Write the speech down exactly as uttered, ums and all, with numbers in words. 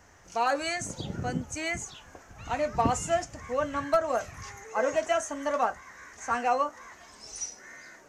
बावीस पंचवीस आणि बासष्ट फोन नंबरवर आरोग्याच्या संदर्भात सांगावं।